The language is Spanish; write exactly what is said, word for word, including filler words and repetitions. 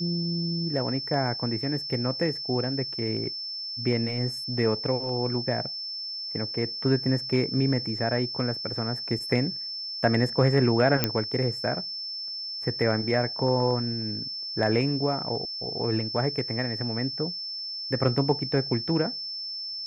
Y la única condición es que no te descubran de que vienes de otro lugar, sino que tú te tienes que mimetizar ahí con las personas que estén. También escoges el lugar en el cual quieres estar. Se te va a enviar con la lengua o, o el lenguaje que tengan en ese momento. De pronto un poquito de cultura